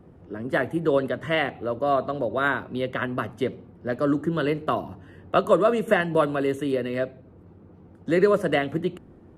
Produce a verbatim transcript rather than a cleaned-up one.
หลังจากที่โดนกระแทกแล้วก็ต้องบอกว่ามีอาการบาดเจ็บแล้วก็ลุกขึ้นมาเล่นต่อปรากฏว่ามีแฟนบอลมาเลเซียนะครับเรียกได้ว่าแสดงพฤติกรรม